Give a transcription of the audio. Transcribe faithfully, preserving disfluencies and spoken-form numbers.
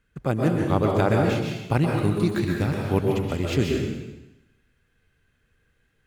پننین مقابلہٕ دارن نش پنٕنۍ قۭمتی خریدار ہورنٕچ پریشانی۔